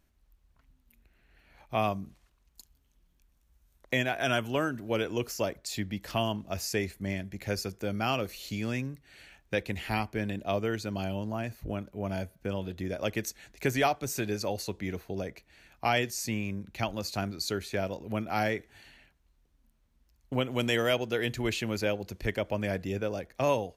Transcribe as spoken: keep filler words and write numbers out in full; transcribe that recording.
Um, and, and I've learned what it looks like to become a safe man because of the amount of healing that can happen in others in my own life when, when I've been able to do that. Like it's because the opposite is also beautiful. Like I had seen countless times at Surf Seattle when I, when, when they were able, their intuition was able to pick up on the idea that like, oh,